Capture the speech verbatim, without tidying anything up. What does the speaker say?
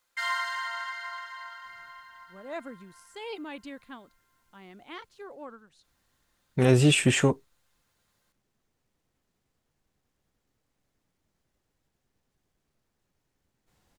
Whatever you say, my dear Count, I am at your orders. Vas-y, je suis chaud.